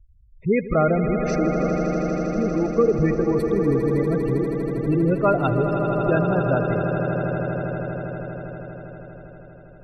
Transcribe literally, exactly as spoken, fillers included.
हे प्रारंभिक शुल्क ही रोकड भेटवस्तू योजनेमध्ये दीर्घकाळ आहे त्यांना जाते.